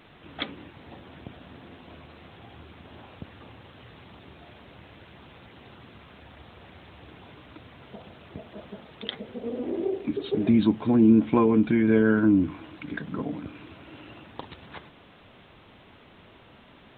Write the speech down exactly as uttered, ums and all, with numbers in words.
Get some diesel clean flowing through there and get it going.